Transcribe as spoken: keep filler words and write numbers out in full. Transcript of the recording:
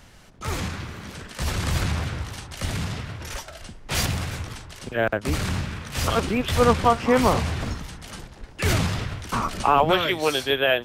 Yeah, Deep. Oh, Deep's gonna fuck him up. I nice. wish he wouldn't have did that.